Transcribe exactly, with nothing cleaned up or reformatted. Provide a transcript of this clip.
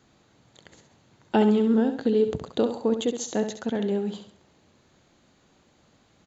аниме клип кто хочет стать королевой